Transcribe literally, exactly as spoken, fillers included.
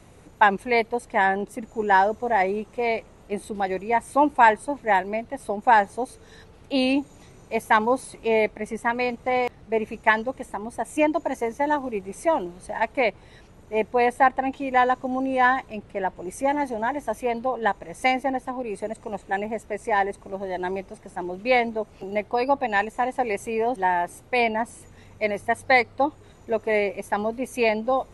panfletos que han circulado por ahí que en su mayoría son falsos, realmente son falsos, y estamos eh, precisamente verificando que estamos haciendo presencia en la jurisdicción, o sea que eh, puede estar tranquila la comunidad en que la Policía Nacional está haciendo la presencia en estas jurisdicciones con los planes especiales, con los allanamientos que estamos viendo. En el Código Penal están establecidas las penas en este aspecto. Lo que estamos diciendo